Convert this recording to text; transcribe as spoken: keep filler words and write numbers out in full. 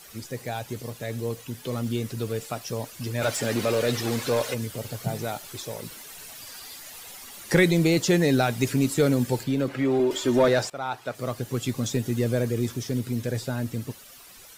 distecati e proteggo tutto l'ambiente dove faccio generazione di valore aggiunto e mi porto a casa i soldi. Credo invece nella definizione un pochino più, se vuoi, astratta, però che poi ci consente di avere delle discussioni più interessanti, un po'